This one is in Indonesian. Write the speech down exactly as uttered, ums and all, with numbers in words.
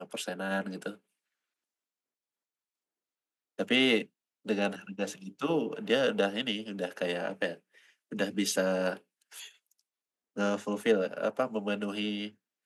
persenan gitu. Tapi dengan harga segitu dia udah ini, udah kayak apa ya, udah bisa nge-fulfill apa, memenuhi